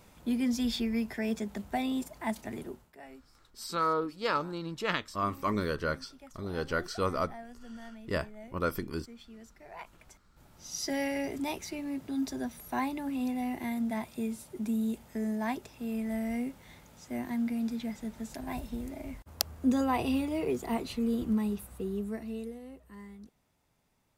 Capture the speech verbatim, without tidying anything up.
You can see she recreated the bunnies as the little ghost. So, yeah, I'm leaning Jax. I'm, I'm going to go Jax. I'm going to go Jax. I, I, I was the mermaid yeah, halo, well, I don't think there's... So she was correct. So, next we moved on to the final halo, and that is the light halo. So, I'm going to dress up as the light halo. The light halo is actually my favourite halo, and